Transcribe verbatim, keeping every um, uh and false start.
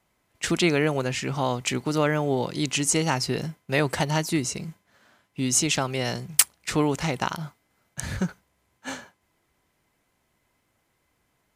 出这个任务的时候只顾做任务，一直接下去，没有看它剧情，语气上面出入太大了。